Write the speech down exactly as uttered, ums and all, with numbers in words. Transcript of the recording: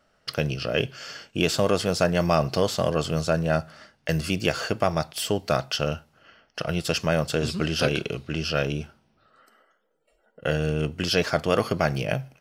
niżej. I są rozwiązania Manto, są rozwiązania Nvidia, chyba Matsuda, czy, czy oni coś mają, co jest mhm, bliżej, tak. bliżej, yy, bliżej hardware'u? Chyba nie.